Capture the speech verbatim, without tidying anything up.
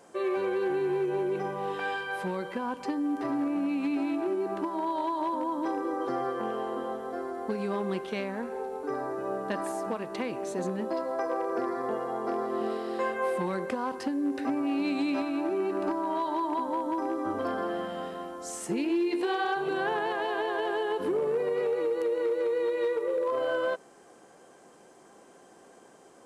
Forgotten people. Will you only care? That's what it takes, isn't it? Forgotten people. See them everywhere.